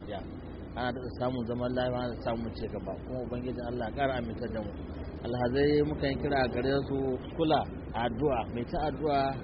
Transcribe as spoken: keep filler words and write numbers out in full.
ana da samun zaman lafiya, ana da samun ci gaba, kuma ubangijin Allah ya kara aminta da mu. Alhazai muka yi kira gare su kula addu'a, mai ta addu'a